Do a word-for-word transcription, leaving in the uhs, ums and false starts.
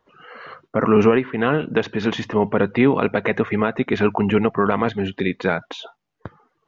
Per a l'usuari final, després del sistema operatiu, el paquet ofimàtic és el conjunt de programes més utilitzats.